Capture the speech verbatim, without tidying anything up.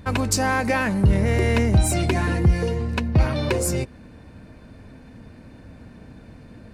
Aguchaganye, siganye,